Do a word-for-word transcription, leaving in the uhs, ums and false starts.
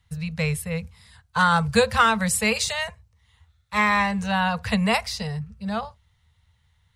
Be basic. Um, good conversation and uh, connection, you know?